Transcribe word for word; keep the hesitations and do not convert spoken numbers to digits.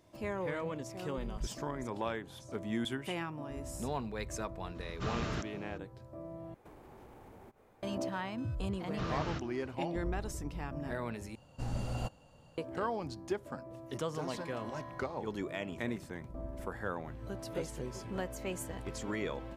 Heroin. Heroin is Heroin. killing us. Destroying the lives of users. Families. No one wakes up one day wanting to be an addict. Anytime, anywhere. anywhere. Probably at home. In your medicine cabinet. Heroin is easy. Heroin's different. It, it doesn't, doesn't let go. let go. You'll do anything. Anything for heroin. Let's face, Let's face it. it. Let's face it. It's real.